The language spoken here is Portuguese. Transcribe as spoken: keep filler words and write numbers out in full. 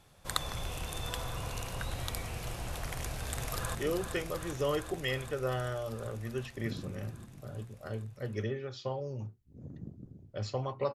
Eu tenho uma visão ecumênica da, da vida de Cristo, né? A, a, a igreja é só, um, é só uma plataforma